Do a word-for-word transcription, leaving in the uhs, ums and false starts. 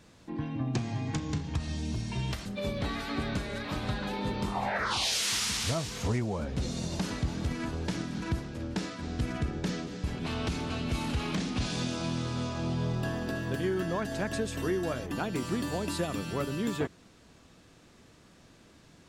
The Freeway. The new North Texas Freeway, ninety-three point seven, where the music